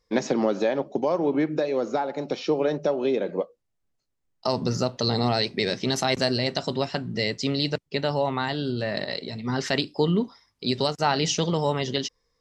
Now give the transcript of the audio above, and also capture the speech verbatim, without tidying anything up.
الناس الموزعين الكبار، وبيبدا يوزع لك انت الشغل انت وغيرك بقى. اه بالظبط، الله ينور عليك. بيبقى في ناس عايزه اللي هي تاخد واحد تيم ليدر كده، هو معاه ال- يعني معاه الفريق كله، يتوزع عليه الشغل وهو ما يشغلش